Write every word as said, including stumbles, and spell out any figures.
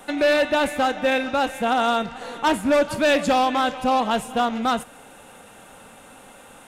به دستت دل بستم، از لطف جامت تا هستم مست.